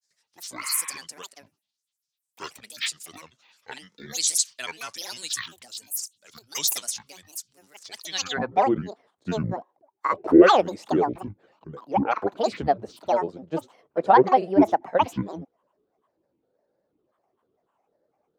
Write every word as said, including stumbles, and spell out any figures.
before sitting down to write a recommendation for them. I mean, it's just, I'm not the only time who does this, but most of us are doing this. We're reflecting on your ability to acquire these skills, and your application of the skills, and just, we're talking about you as a person.